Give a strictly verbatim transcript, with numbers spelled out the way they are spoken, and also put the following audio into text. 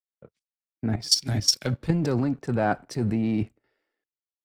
Nice, nice. I've pinned a link to that to the